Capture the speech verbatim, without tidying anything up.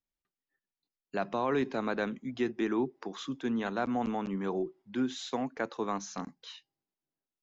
La parole est à Madame Huguette Bello, pour soutenir l'amendement numéro deux cent quatre-vingt-cinq.